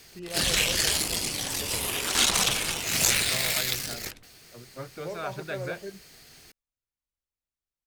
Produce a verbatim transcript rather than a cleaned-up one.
في ايوه فعلا. طب اتفرجت مثلا على شد اجزاء؟